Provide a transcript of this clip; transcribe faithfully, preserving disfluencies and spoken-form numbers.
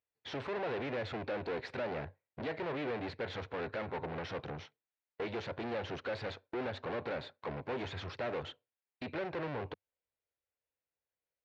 Su forma de vida es un tanto extraña, ya que no viven dispersos por el campo como nosotros. Ellos apiñan sus casas unas con otras, como pollos asustados, y plantan un montón